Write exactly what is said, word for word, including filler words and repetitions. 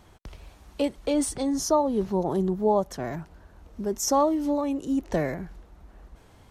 It is insoluble in water, but soluble in ether.